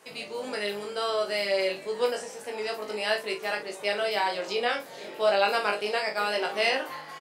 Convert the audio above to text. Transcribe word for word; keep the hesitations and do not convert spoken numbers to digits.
Pipi boom en el mundo del fútbol. No sé si has tenido oportunidad de felicitar a Cristiano y a Georgina por Alana Martina, que acaba de nacer.